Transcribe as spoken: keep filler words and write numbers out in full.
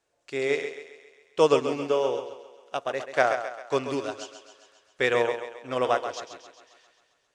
que todo el mundo aparezca con dudas, pero no lo va a conseguir.